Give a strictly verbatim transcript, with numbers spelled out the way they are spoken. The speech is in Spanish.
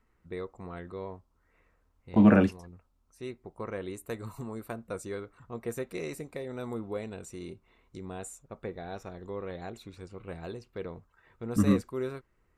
veo como algo, Poco eh, realista. como, sí, poco realista y como muy fantasioso. Aunque sé que dicen que hay unas muy buenas y, y más apegadas a algo real, sucesos reales, pero, pues no sé, Ujú. es curioso.